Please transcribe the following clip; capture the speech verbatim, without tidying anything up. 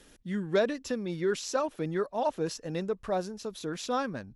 You read it to me yourself in your office and in the presence of Sir Simon.